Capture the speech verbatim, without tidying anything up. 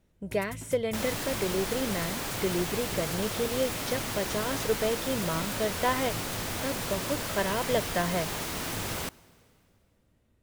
Gas cylinder का delivery man delivery करने के लिए जब पचास रुपए की मांग करता है तब बहुत खराब लगता है।